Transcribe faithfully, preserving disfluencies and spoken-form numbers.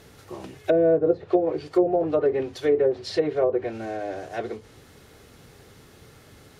Uh, dat is gekomen, gekomen omdat ik in tweeduizend zeven had ik een, uh, heb ik een